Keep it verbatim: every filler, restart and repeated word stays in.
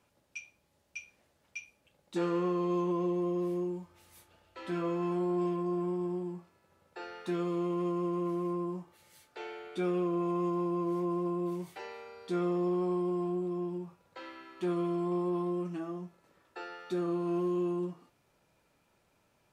Do, do, do, do, do, do, no, do.